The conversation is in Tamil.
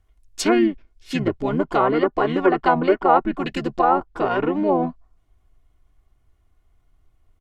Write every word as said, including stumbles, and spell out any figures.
சை, இந்த பொண்ணு காலையில பல்லு விளக்காமலே காபி குடிக்குதுப்பா, கருமம்.